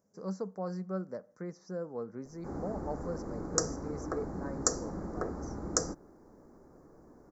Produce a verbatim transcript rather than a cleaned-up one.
It's also possible that Pritzker will receive more offers by Thursday's deadline for the bikes.